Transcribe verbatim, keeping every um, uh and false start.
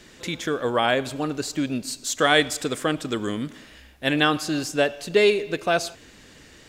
Teacher arrives, one of the students strides to the front of the room and announces that today the class